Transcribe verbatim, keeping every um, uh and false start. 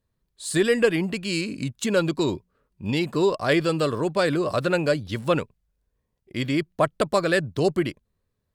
Cylinder ఇంటికి ఇచ్చినందుకు నీకు ఐదొందల రూపాయలు అదనంగా ఇవ్వను. ఇది పట్టపగలే దోపిడీ!